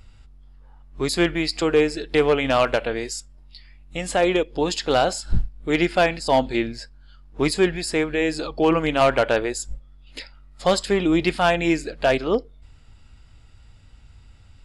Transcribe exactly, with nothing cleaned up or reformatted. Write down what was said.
which will be stored as a table in our database. Inside a post class, we defined some fields which will be saved as a column in our database. First field we define is title.